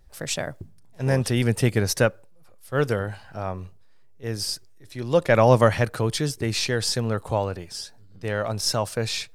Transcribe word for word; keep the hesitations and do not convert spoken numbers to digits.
for sure. And then to even take it a step further, um, is if you look at all of our head coaches, they share similar qualities. They're unselfish.